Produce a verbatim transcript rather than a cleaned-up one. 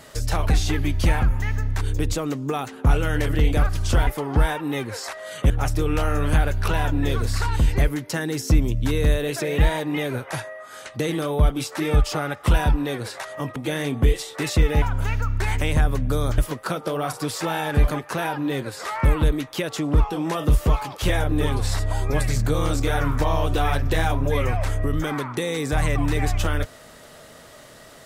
Talking shit be cap. Bitch on the block, I learned everything out the trap for rap niggas. And I still learn how to clap niggas. Every time they see me, yeah, they say that nigga. Uh, they know I be still trying to clap niggas. I'm a gang, bitch, this shit ain't Ain't have a gun. If a cutthroat, I still slide and come clap niggas. Don't let me catch you with the motherfucking cap niggas. Once these guns got involved, I dab with them. Remember days I had niggas trying to